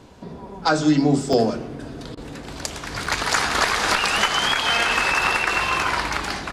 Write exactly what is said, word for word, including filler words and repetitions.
as we move forward.